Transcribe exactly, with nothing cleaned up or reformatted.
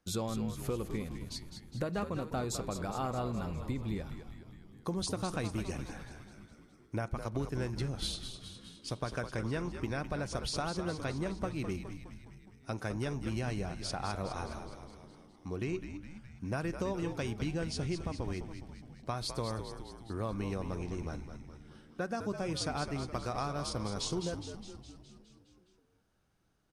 Zone Philippines. Dadako na tayo sa pag-aaral ng Biblia. Kumusta ka, kaibigan? Napakabuti ng Diyos, sapagkat Kanyang pinapalasapsaran ng Kanyang pag-ibig, ang Kanyang biyaya sa araw-araw. Muli, narito ang iyong kaibigan sa Himpapawid, Pastor Romeo Mangiliman. Dadako tayo sa ating pag-aaral sa mga sulat